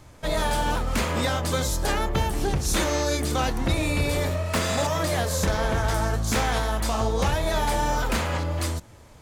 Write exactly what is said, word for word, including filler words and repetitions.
Я без тебе цілих два дні, моє серце палає.